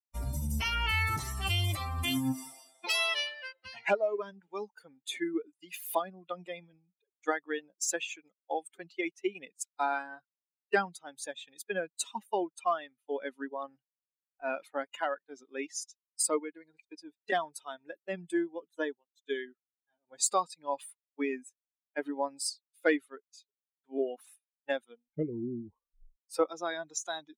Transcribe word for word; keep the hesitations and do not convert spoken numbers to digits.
Hello and welcome to the final Dungamen Dragrin session of twenty eighteen. It's a downtime session. It's been a tough old time for everyone, uh, for our characters at least. So we're doing a little bit of downtime. Let them do what they want to do. Uh, we're starting off with everyone's favourite dwarf, Nevin. Hello. So as I understand it,